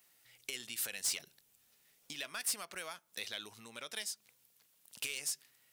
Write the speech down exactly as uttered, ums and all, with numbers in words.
el diferencial. Y la máxima prueba es la luz número tres, que es